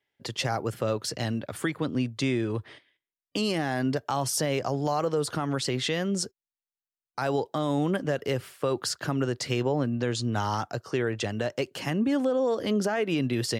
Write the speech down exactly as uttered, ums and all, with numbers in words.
to chat with folks and frequently do. And I'll say a lot of those conversations, I will own that if folks come to the table and there's not a clear agenda, it can be a little anxiety inducing